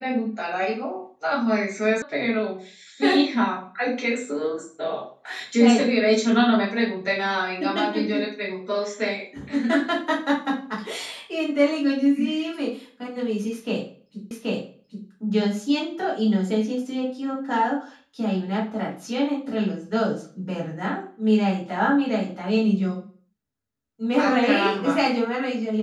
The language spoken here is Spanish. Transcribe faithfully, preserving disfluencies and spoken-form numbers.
preguntar algo. No, eso es, pero fija. Ay, qué susto. Yo es que le hubiera dicho: "No, no me pregunte nada, venga, más bien yo le pregunto a usted". Y entonces le digo yo: "Sí, dime". Cuando me dices que yo siento, y no sé si estoy equivocado, que hay una atracción entre los dos, ¿verdad? Miradita va, miradita viene. Y yo me Ah, reí, o caramba. sea, yo me reí, yo le